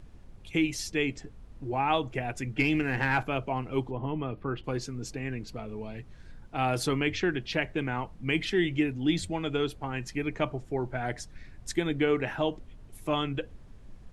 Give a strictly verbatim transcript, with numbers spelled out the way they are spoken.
K-State Wildcats, a game and a half up on Oklahoma, first place in the standings, by the way. Uh, so make sure to check them out. Make sure you get at least one of those pints. Get a couple four packs. It's going to go to help fund